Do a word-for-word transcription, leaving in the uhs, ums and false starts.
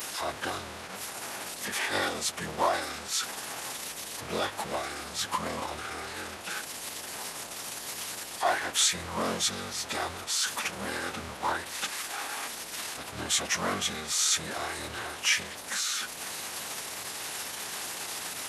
hot gun. It has big wires, black wires grow on her head. I have seen roses damasked red and white, but no such roses see I in her cheeks.